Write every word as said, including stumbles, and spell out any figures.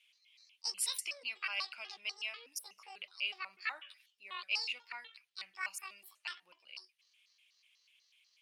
Existing nearby condominiums include Avon Park, Euro Asia Park, and Blossoms at Woodley.